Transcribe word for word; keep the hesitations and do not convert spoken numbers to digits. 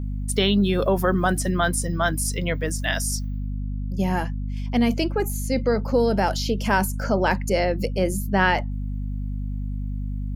sustain you over months and months and months in your business. Yeah. And I think what's super cool about She Casts Collective is that